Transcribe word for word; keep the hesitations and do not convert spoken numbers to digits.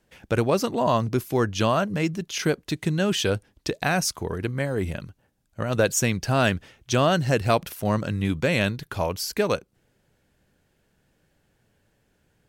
But it wasn't long before John made the trip to Kenosha to ask Corey to marry him. Around that same time, John had helped form a new band called Skillet.